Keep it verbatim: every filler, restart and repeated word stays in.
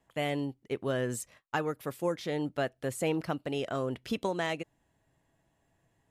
Then it was, I worked for Fortune, but the same company owned People magazine.